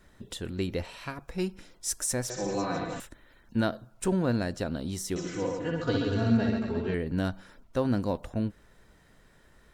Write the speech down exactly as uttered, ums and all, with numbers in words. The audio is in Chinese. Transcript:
To lead a happy, successful life。那中文来讲呢，意思就是说，任何一个美国的人呢，都能够通